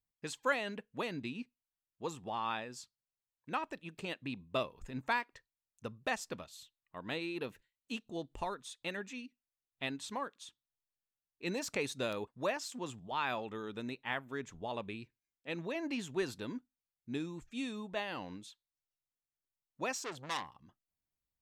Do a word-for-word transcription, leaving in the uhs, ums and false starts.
His friend, Wendy, was wise. Not that you can't be both. In fact, the best of us are made of equal parts energy and smarts. In this case, though, Wes was wilder than the average wallaby, and Wendy's wisdom knew few bounds. Wes's mom,